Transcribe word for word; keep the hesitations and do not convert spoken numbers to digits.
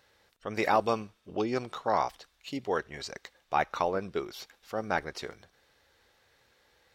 From the album William Croft, keyboard music by Colin Booth from Magnatune.